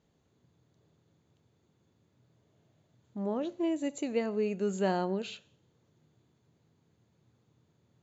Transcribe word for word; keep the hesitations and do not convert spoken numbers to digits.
можно я за тебя выйду замуж